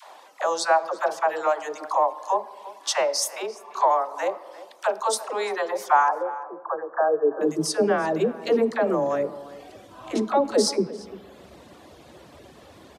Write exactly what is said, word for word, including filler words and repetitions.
È usato per fare l'olio di cocco, cesti, corde, per costruire le fale, piccole case tradizionali e le canoe. Il cocco è sicuro.